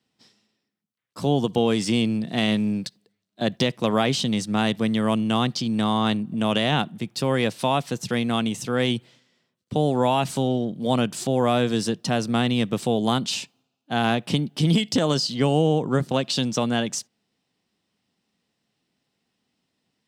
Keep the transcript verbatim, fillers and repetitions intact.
call the boys in and a declaration is made when you're on ninety-nine not out. Victoria five for three ninety-three. Paul Rifle wanted four overs at Tasmania before lunch. Uh, can can you tell us your reflections on that experience?